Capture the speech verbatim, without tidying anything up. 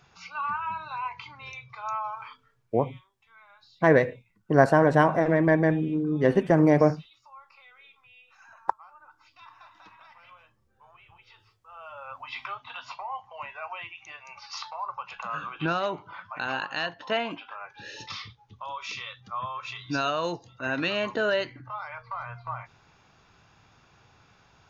Ủa, hay vậy? Là sao là sao? Em em em em giải thích cho anh nghe coi. No, uh, at the tank. Oh shit, oh shit. No, let me into it. Fine, that's fine, that's fine.